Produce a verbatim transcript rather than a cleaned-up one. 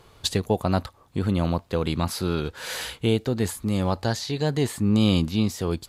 していこうかなというふうに思っております。えーとですね、私がですね、人生を生き